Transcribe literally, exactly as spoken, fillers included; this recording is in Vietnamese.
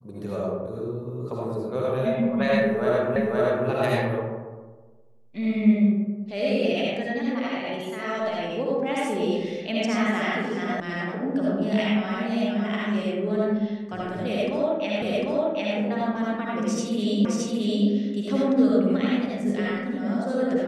bình thường cứ không dừng có lên lên rồi lên rồi em lăn hàng rồi. Ừ. Thế thì để em cân nhắc lại tại vì sao, tại vì WordPress thì em tra giá thì khá là mà nó cũng kiểu như anh nói đây, nó là ăn liền luôn. Còn vấn đề code em để code em cũng đang băn khoăn về chi phí chi phí thì thông thường nếu mà anh nhận dự án thì nó rơi vào tầm